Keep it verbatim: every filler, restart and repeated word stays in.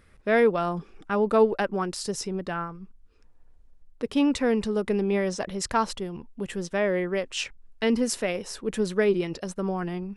Very well, I will go at once to see Madame. The king turned to look in the mirrors at his costume, which was very rich, and his face, which was radiant as the morning.